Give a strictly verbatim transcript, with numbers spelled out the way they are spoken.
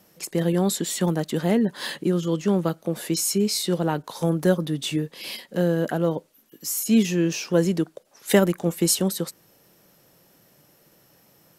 expérience surnaturelle et aujourd'hui on va confesser sur la grandeur de Dieu. Euh, alors si je choisis de faire des confessions sur